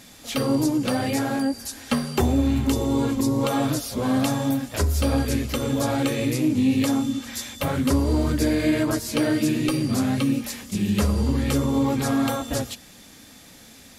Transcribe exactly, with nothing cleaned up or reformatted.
Chodayat Om Bhurvuvah Swaha Tatsavitruvareniyam Bhargo Devasya Dhimani Dhiyo Yo Na Prachodayat.